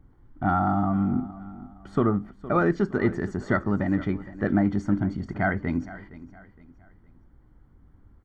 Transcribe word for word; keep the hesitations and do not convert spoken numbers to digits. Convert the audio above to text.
um, sort of, well, it's just, it's, it's a circle of energy that mages sometimes use to carry things.